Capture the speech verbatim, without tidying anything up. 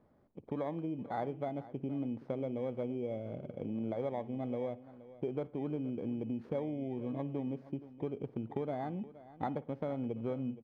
طول عمري عارف بقى ناس كتير من السله اللي هو زي آه، من اللعيبه العظيمه اللي هو تقدر تقول ال- اللي بيساووا رونالدو وميسي في الكوره في الكورة يعني. عندك مثلا ليبرون،